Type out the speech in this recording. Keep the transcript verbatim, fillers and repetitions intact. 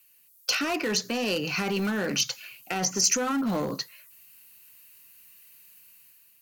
Tigers Bay had emerged as the stronghold